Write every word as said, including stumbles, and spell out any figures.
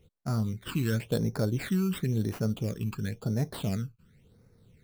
um, serious technical issues in relation to our internet connection.